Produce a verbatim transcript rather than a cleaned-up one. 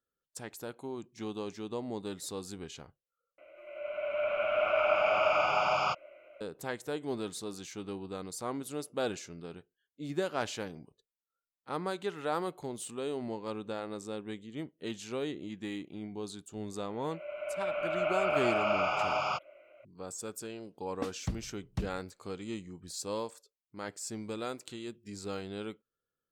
تک تک و جدا جدا مدل سازی بشن. تک تک مدل سازی شده بودن و سم میتونست برشون داره. ایده قشنگ بود. اما اگر رم کنسولای اون موقع رو در نظر بگیریم، اجرای ایده این بازی تو اون زمان تقریبا غیر ممکن. وسط این قاراشمیش و گندکاری یوبیسافت، مکسیم بلند که یه دیزاینر